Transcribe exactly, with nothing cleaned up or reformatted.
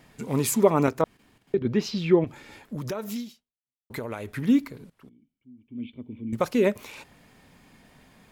On est souvent en attente de décisions ou d'avis au cœur de la République, tout, tout, tout magistrat confondu du parquet, hein,